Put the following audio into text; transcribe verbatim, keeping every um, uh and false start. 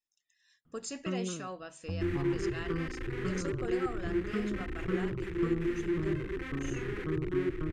Potser per això ho va fer amb poques ganes i el seu col·lega holandès va parlar de globus interruptus.